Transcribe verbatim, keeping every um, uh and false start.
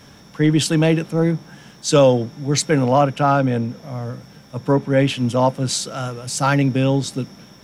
previously made it through. So we're spending a lot of time in our appropriations office uh, assigning bills that